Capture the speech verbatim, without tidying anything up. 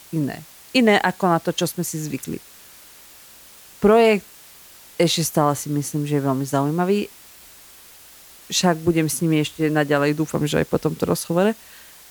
iné. Iné ako na to, čo sme si zvykli. Projekt ešte stále si myslím, že je veľmi zaujímavý. Však budem s nimi ešte naďalej, dúfam, že aj po tomto rozhovore.